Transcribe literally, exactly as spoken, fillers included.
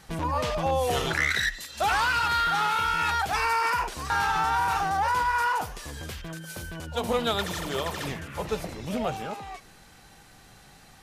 Oh. Ah! 아! 아! 아! 자, 보람양 앉으시고요. 어떻습니까? 무슨 맛이에요?